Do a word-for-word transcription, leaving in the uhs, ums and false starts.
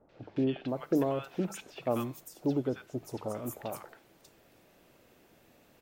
empfiehlt maximal fünfzig Gramm zugesetzten Zucker am Tag.